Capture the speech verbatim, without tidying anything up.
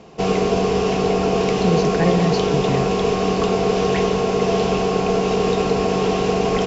Музыкальная студия.